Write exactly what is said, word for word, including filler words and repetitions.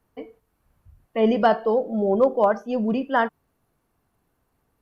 पहली बात तो मोनोकॉट्स ये वुडी प्लांट